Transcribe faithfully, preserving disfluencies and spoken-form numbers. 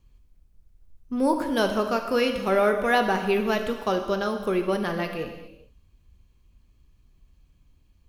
মুখ নঢকাকৈ ধৰৰ পৰা বাহিৰ হোৱাটো কল্পনাও কৰিব নালাগে।